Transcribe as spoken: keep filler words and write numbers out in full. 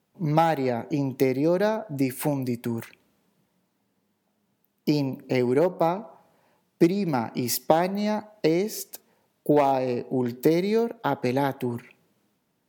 Maria interiora diffunditur. In Europa prima Hispania est quae ulterior appellatur.